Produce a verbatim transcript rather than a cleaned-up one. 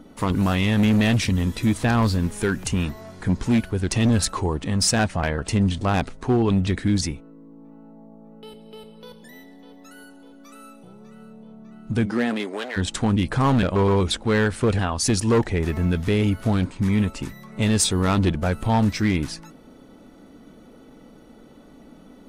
Front Miami mansion in two thousand thirteen, complete with a tennis court and sapphire-tinged lap pool and jacuzzi. The Grammy winner's twenty thousand square foot house is located in the Bay Point community, and is surrounded by palm trees.